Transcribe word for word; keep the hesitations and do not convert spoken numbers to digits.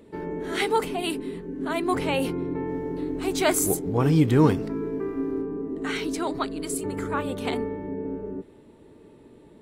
I'm okay. I'm okay. I just... W what are you doing? I don't want you to see me cry again.